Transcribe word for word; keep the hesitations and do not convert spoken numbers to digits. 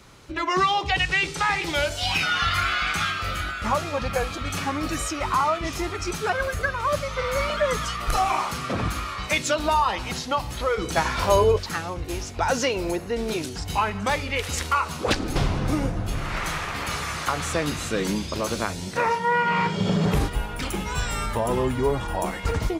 We're all going to be famous! Yeah! Hollywood are going to be coming to see our nativity play. We can hardly believe it! Oh, it's a lie. It's not true. The whole town is buzzing with the news. I made it up! I'm sensing a lot of anger. Follow your heart.